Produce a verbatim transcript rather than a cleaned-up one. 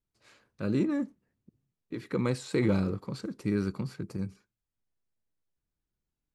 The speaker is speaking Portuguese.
Ali, né? E fica mais sossegado, com certeza, com certeza.